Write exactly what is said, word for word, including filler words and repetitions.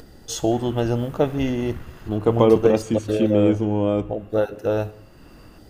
soltos, mas eu nunca vi Nunca muito parou da pra assistir história mesmo a... completa.